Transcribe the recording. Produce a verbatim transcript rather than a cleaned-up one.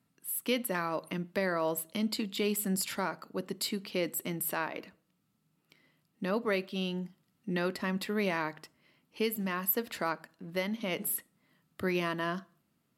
skids out and barrels into Jason's truck with the two kids inside. No braking, no time to react. His massive truck then hits Brianna